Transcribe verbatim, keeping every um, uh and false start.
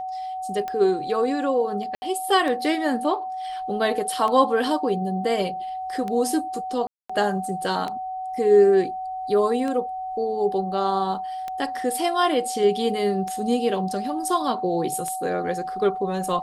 진짜 그 여유로운 약간 햇살을 쬐면서 뭔가 이렇게 작업을 하고 있는데 그 모습부터 일단 진짜 그 여유롭고 뭔가 딱 그 생활을 즐기는 분위기를 엄청 형성하고 있었어요. 그래서 그걸 보면서